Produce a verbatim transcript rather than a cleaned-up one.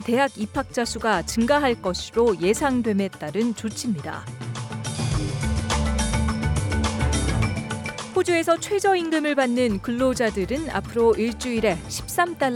대학 입학자 수가 증가할 것으로 예상됨에 따른 조치입니다. 호주에서 최저임금을 받는 근로자들은 앞으로 일주일에 십삼 달러